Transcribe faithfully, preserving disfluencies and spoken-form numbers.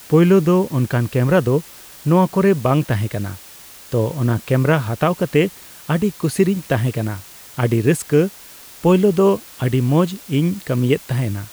ᱯᱳᱭᱞᱳ ᱫᱚ ᱚᱱᱠᱟᱱ ᱠᱮᱢᱮᱨᱟ ᱫᱚ ᱱᱚᱣᱟ ᱠᱚᱨᱮ ᱵᱟᱝ ᱛᱟᱦᱮᱸ ᱠᱟᱱᱟ᱾ ᱛᱚ ᱚᱱᱟ ᱠᱮᱢᱮᱨᱟ ᱦᱟᱛᱟᱣ ᱠᱟᱛᱮ ᱟᱹᱰᱤ ᱠᱩᱥᱤ ᱨᱤᱧ ᱛᱟᱦᱮᱸ ᱠᱟᱱᱟ, ᱟᱹᱰᱤ ᱨᱟᱹᱥᱠᱟᱹ᱾ ᱯᱳᱭᱞᱳ ᱫᱚ ᱟᱹᱰᱤ ᱢᱚᱸᱡᱽ ᱤᱧ ᱠᱟᱹᱢᱤᱭᱮᱫ ᱛᱟᱦᱮᱸᱱᱟ᱾